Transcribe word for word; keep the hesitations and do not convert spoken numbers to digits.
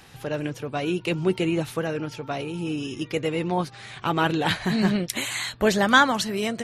fuera de nuestro país, que es muy querida fuera de nuestro país y, y que debemos amarla. Pues la amamos, evidentemente.